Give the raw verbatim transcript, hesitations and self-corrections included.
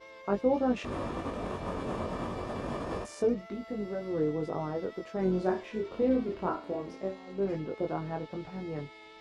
I thought I should... So deep in reverie was I that the train was actually clear of the platforms ere I learned that I had a companion.